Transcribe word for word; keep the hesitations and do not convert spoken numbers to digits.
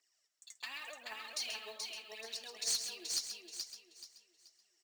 At a round table, there is no dispute.